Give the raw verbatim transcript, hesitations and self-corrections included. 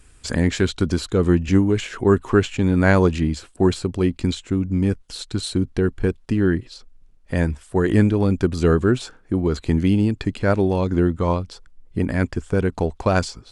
anxious to discover Jewish or Christian analogies, forcibly construed myths to suit their pet theories. And for indolent observers, it was convenient to catalog their gods in antithetical classes.